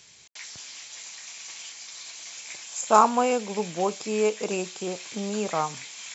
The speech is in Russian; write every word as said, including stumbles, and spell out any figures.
самые глубокие реки мира